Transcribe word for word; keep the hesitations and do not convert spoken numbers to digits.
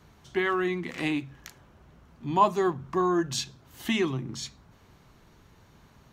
bearing a mother bird's feelings.